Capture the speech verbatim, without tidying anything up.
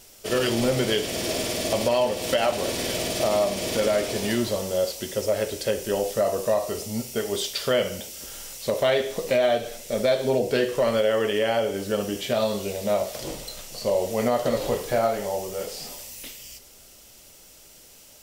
Very limited amount of fabric um, that I can use on this because I had to take the old fabric off that was trimmed. So if I add uh, that little Dacron that I already added is going to be challenging enough. So we're not going to put padding over this.